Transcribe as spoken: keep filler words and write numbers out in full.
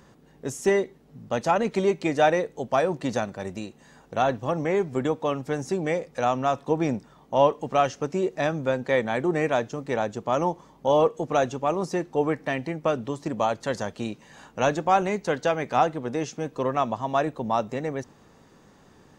इससे बचाने के लिए किए जा रहे उपायों की जानकारी दी। राजभवन में वीडियो कॉन्फ्रेंसिंग में रामनाथ कोविंद और उपराष्ट्रपति एम वेंकैया नायडू ने राज्यों के राज्यपालों और उपराज्यपालों से कोविड उन्नीस पर दूसरी बार चर्चा की। राज्यपाल ने चर्चा में कहा कि प्रदेश में कोरोना महामारी को मात देने में